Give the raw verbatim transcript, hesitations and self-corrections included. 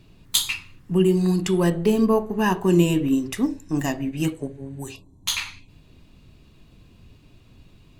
Buli muntu wa ddembe okubaako n'ebintu nga bibye ku bubwe.